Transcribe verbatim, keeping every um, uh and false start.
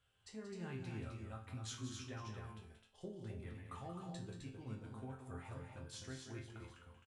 Teary-eyed ducking Scrooge down to it, holding him and calling to the people in the court for help and a straight waistcoat.